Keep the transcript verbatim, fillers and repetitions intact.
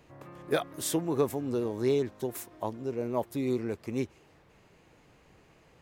Ja, sommigen vonden dat heel tof, anderen natuurlijk niet.